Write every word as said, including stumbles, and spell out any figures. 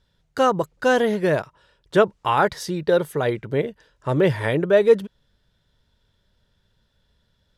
हक्का बक्का रह गया जब आठ सीटर फ़्लाइट में हमें हैंड बैगेज